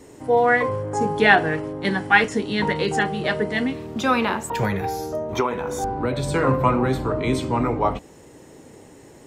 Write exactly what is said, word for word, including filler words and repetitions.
forward together in the fight to end the H I V epidemic. Join us. Join us. Join us. Register and fundraise for AIDS Run and Walk.